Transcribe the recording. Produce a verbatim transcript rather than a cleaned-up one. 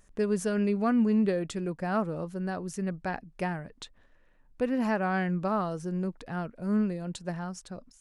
There was only one window to look out of, and that was in a back garret, but it had iron bars and looked out only onto the housetops.